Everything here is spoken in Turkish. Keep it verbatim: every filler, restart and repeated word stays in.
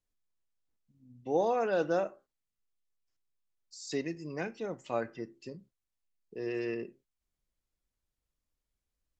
Bu arada seni dinlerken fark ettim. Ee,